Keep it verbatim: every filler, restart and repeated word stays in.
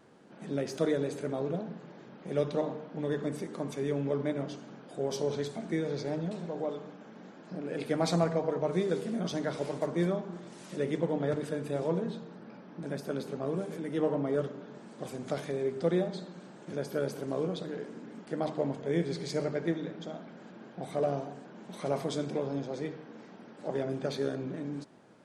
en la historia de la Extremadura. El otro, uno que concedió un gol menos, jugó solo seis partidos ese año, lo cual el que más ha marcado por partido, el que menos ha encajado por partido, el equipo con mayor diferencia de goles de la historia de la Extremadura, el equipo con mayor porcentaje de victorias de la historia de la Extremadura. O sea, que, ¿qué más podemos pedir? Es que es irrepetible. O sea, ojalá, ojalá fuesen todos los años así. Obviamente ha sido en, en